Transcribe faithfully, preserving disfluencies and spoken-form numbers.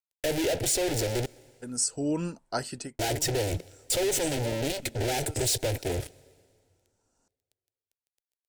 Every episode is a little eines hohen Architekten. Back today, told from a unique black perspective.